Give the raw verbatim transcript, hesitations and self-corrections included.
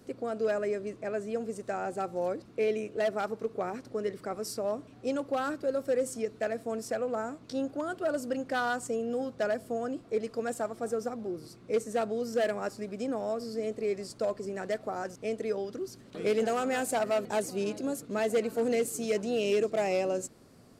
E quando ela ia, elas iam visitar as avós, ele levava para o quarto, quando ele ficava só. E no quarto ele oferecia telefone celular, que enquanto elas brincassem no telefone, ele começava a fazer os abusos. Esses abusos eram atos libidinosos, entre eles toques inadequados, entre outros. Ele não ameaçava as vítimas, mas ele fornecia dinheiro para elas.